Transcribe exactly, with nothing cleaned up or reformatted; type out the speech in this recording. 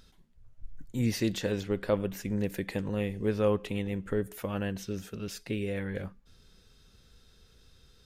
Usage has recovered significantly, resulting in improved finances for the ski area.